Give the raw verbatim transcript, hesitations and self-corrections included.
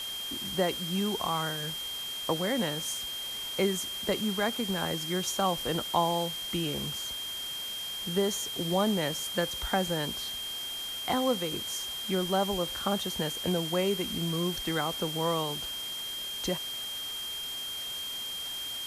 that you are awareness is that you recognize yourself in all beings. This oneness that's present elevates your level of consciousness and the way that you move throughout the world to